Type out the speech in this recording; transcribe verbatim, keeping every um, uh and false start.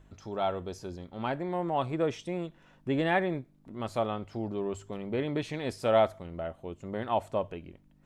توره رو بسازین. اومدین ما ماهی داشتین دیگه، نرین مثلا تور درست کنین، برین بشین استراحت کنین برای خودتون، برین آفتاب بگیرین.